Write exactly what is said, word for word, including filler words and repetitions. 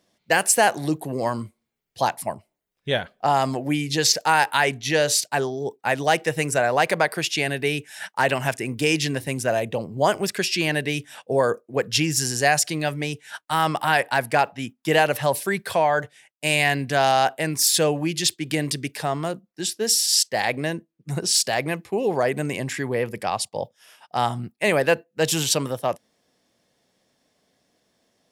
That's that lukewarm platform. Yeah. Um, we just, I, I just, I, I like the things that I like about Christianity. I don't have to engage in the things that I don't want with Christianity or what Jesus is asking of me. Um, I, I've got the get out of hell free card. And, uh, and so we just begin to become a, this, this stagnant, this stagnant pool right in the entryway of the gospel. Um, anyway, that, that's just some of the thoughts.